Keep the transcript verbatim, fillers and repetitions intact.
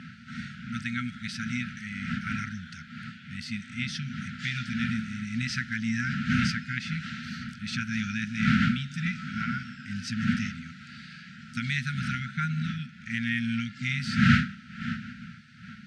no tengamos que salir eh, a la ruta. Es decir, eso espero tener en, en esa calidad, en esa calle, eh, ya te digo, desde Mitre al cementerio. También estamos trabajando en el, lo que es